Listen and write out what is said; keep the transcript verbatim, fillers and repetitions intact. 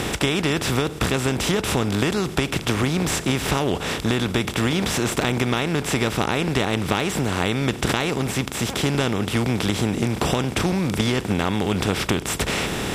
Gated wird präsentiert von Little Big Dreams e V Little Big Dreams ist ein gemeinnütziger Verein, der ein Waisenheim mit dreiundsiebzig Kindern und Jugendlichen in Kon Tum, Vietnam unterstützt.